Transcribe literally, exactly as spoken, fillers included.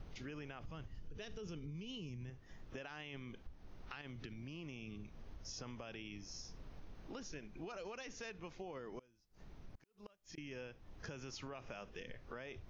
It's really not fun. But that doesn't mean that I am I am demeaning somebody's... Listen, what what I said before was good luck to you because it's rough out there, right?